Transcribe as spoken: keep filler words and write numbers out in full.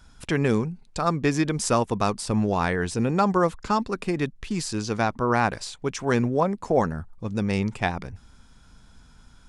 Afternoon, Tom busied himself about some wires and a number of complicated pieces of apparatus which were in one corner of the main cabin.